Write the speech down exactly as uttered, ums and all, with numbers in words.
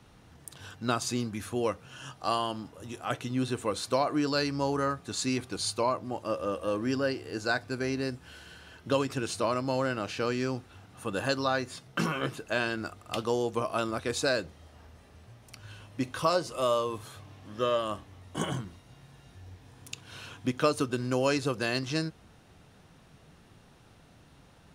not seen before. Um, I can use it for a start relay motor to see if the start mo uh, uh, relay is activated. Going to the starter motor, and I'll show you for the headlights, and I'll go over, and like I said, because of the because of the noise of the engine,